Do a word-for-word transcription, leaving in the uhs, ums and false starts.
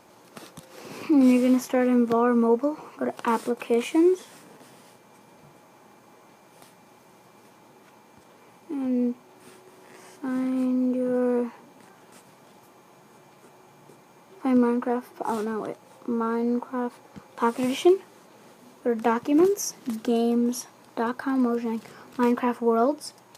And you're going to start in V A R Mobile. Go to Applications. And find your... Find Minecraft... Oh no, wait. Minecraft Pocket Edition. Go to Documents. Games. dot com. Motion. Minecraft Worlds.